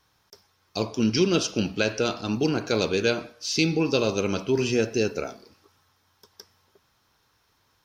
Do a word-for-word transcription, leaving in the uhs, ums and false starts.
El conjunt es completa amb una calavera, símbol de la dramatúrgia teatral.